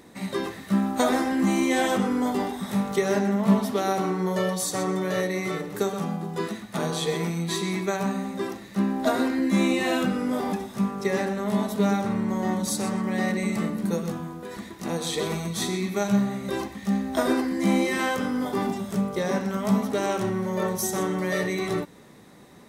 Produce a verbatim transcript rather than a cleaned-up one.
Andiamo, ya nos vamos, I'm ready to go. A gente vai. Andiamo, ya nos vamos, I'm ready to go. A gente vai. Andiamo, ya nos vamos, I'm ready to go.